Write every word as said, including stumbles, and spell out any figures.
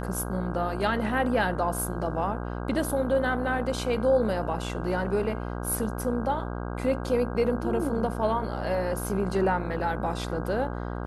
kısmında, yani her yerde aslında var. Bir de son dönemlerde şeyde olmaya başladı. Yani böyle sırtımda, kürek kemiklerim tarafında Hmm. falan e, sivilcelenmeler başladı.